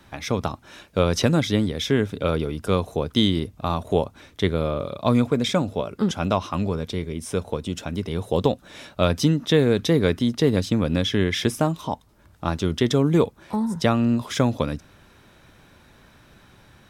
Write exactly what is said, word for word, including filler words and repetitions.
感受到。呃，前段时间也是呃有一个火地啊、呃、火这个奥运会的圣火传到韩国的这个一次火炬传递的一个活动。呃，今这这个第这条新闻呢是十三号啊，就是这周六将圣火呢。